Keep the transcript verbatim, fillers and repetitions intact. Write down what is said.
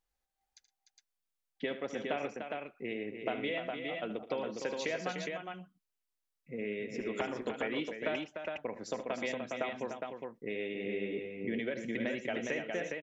Quiero presentar, presentar eh, también, también al doctor Seth Sherman, Sherman eh, cirujano ortopedista, profesor también en Stanford, Stanford eh, University Medical Center,